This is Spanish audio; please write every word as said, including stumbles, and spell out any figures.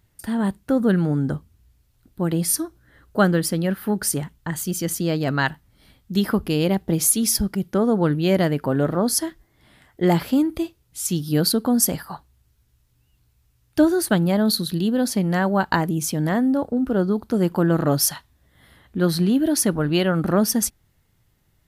Estaba todo el mundo. Por eso, cuando el señor Fucsia, así se hacía llamar, dijo que era preciso que todo volviera de color rosa, la gente siguió su consejo. Todos bañaron sus libros en agua adicionando un producto de color rosa. Los libros se volvieron rosas